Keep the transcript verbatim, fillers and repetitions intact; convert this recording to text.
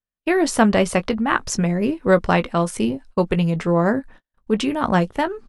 "Here are some dissected maps, Mary," replied Elsie, opening a drawer. "Would you not like them?"